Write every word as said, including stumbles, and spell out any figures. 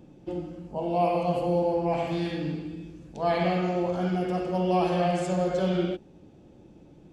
والله غفور رحيم. واعلموا أن تقوى الله عز وجل